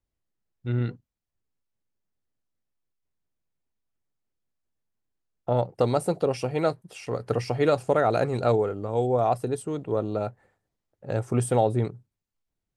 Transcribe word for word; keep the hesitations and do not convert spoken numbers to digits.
مهم. اه، طب مثلا ترشحينا تش- ترشحي لي اتفرج على انهي الاول، اللي هو عسل اسود ولا آه، فول الصين العظيم؟